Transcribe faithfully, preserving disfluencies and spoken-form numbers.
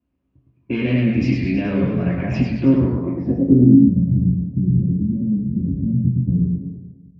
Eran indisciplinados para casi todo, excepto la vida, que les servía de inspiración y victoria.